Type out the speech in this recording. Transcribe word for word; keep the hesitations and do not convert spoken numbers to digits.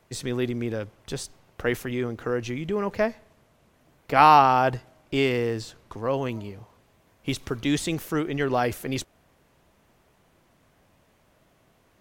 seems to be leading me to just pray for you, encourage you. You doing okay? God is growing you. He's producing fruit in your life, and he's